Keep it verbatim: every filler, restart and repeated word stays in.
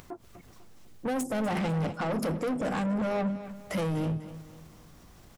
Nó sẽ là hàng nhập khẩu trực tiếp từ Anh luôn. Thì